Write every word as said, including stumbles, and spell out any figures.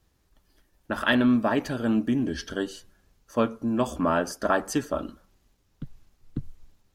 Nach einem weiteren Bindestrich folgten nochmals drei Ziffern.